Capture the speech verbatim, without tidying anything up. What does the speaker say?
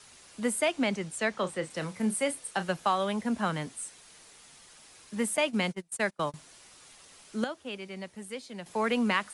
The segmented circle system consists of the following components. The segmented circle, located in a position affording maximum